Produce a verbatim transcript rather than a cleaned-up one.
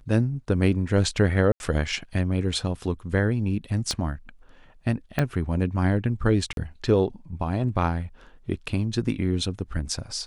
Then the maiden dressed her hair afresh, and made herself look very neat and smart, and everyone admired and praised her, till by and by it came to the ears of the princess